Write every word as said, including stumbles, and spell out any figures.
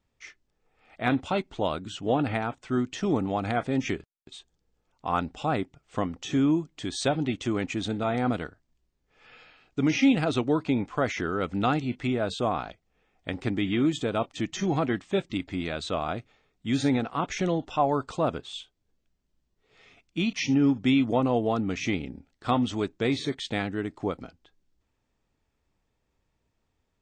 and pipe plugs one half through two and one half inches, on pipe from two to seventy-two inches in diameter. The machine has a working pressure of ninety P S I and can be used at up to two hundred fifty P S I using an optional power clevis. Each new B one oh one machine comes with basic standard equipment.